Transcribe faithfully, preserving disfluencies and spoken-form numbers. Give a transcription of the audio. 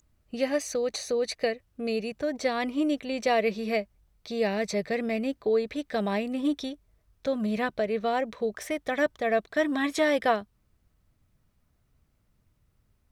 यह सोच सोचकर मेरी तो जान ही निकली जा रही है कि आज अगर मैंने कोई भी कमाई नहीं की, तो मेरा परिवार भूख से तड़प तड़प कर मर जाएगा।